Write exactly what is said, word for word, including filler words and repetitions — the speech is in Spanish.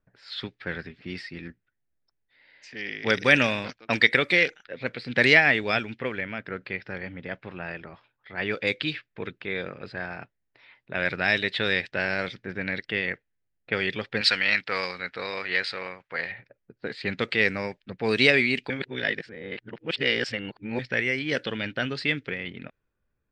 Súper difícil. Sí, Pues es bueno, bastante aunque creo que complicada. representaría igual un problema, creo que esta vez me iría por la de los rayos X, porque, o sea, la verdad, el hecho de estar, de tener que, que oír los pensamientos de todos y eso, pues eh, siento que no, no podría vivir con con aires, eh, no estaría ahí atormentando siempre y no.